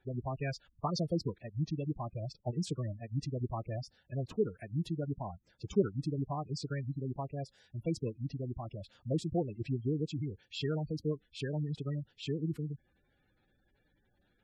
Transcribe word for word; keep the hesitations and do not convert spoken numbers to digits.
U T W Podcast. Find us on Facebook at U T W Podcast, on Instagram at U T W Podcast, and on Twitter at U T W Pod. So Twitter, U T W Pod, Instagram, U T W Podcast, and Facebook, U T W Podcast. Most importantly, if you enjoy what you hear, share it on Facebook, share it on your Instagram, share it with your friends.